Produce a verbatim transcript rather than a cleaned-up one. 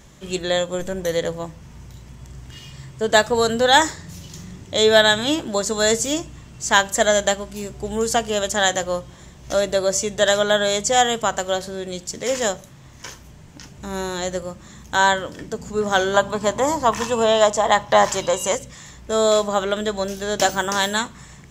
গিল্লার উপরে তখন বেঁধে রাখো। তো দেখো বন্ধুরা, এইবার আমি বসে পড়েছি শাক ছাড়াতে। দেখো কি কুমড়ো শাক কীভাবে ছাড়ায়, দেখো ওই দেখো সিদ্ধারাগুলা রয়েছে আর ওই পাতাগুলো শুধু নিচ্ছে, দেখেছ? হ্যাঁ এই দেখো। আর তো খুবই ভালো লাগবে খেতে। সব কিছু হয়ে গেছে, আর একটা আছে, এটাই শেষ। তো ভাবলাম যে বন্ধুদের দেখানো হয় না,